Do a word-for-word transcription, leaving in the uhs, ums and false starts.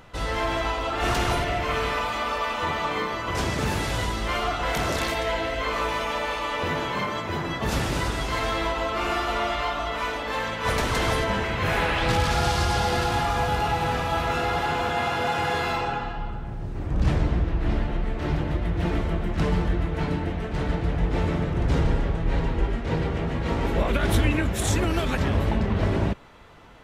私の口の中じゃ。